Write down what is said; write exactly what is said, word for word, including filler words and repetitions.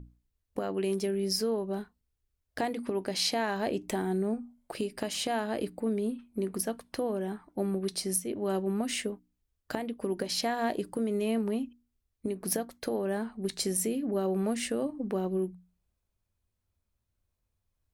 bwaburengyereizoba kandi kuruga shaaha itaano kuhika shaaha ikumi niguza kutoora omu bukizi bwa bumosho kandi kuruga shaaha ikumi n'emwe niguza kutoora bukizi bwa bumosho bwa